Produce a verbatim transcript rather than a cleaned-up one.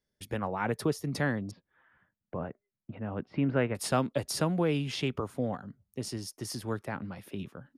There's been a lot of twists and turns, but you know, it seems like at some at some way, shape, or form, this is this has worked out in my favor.